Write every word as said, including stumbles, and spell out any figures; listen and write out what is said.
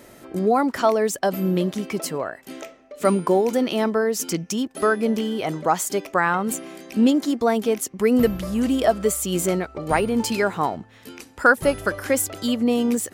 Warm colors of Minky Couture. From golden ambers to deep burgundy and rustic browns, Minky blankets bring the beauty of the season right into your home. Perfect for crisp evenings,